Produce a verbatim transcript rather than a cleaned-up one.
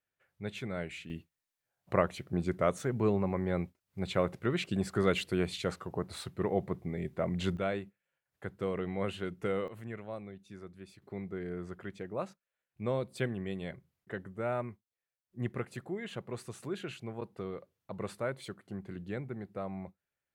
начинающий практик медитации был на момент начала этой привычки. Не сказать, что я сейчас какой-то суперопытный там джедай, который может э, в нирвану идти за две секунды закрытия глаз. Но, тем не менее, когда не практикуешь, а просто слышишь, ну вот э, обрастает все какими-то легендами, там